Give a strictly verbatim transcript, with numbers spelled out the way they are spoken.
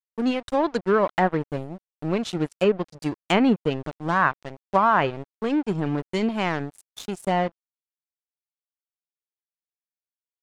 When he had told the girl everything, and when she was able to do anything but laugh and cry and cling to him with thin hands, she said,